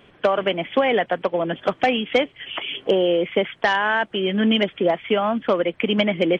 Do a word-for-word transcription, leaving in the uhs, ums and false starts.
sector Venezuela, tanto como en nuestros países, eh, se está pidiendo una investigación sobre crímenes de lesa